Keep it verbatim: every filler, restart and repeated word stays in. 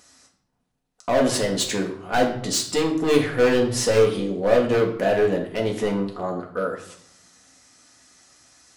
All the same is true. I distinctly heard him say he loved her better than anything on earth.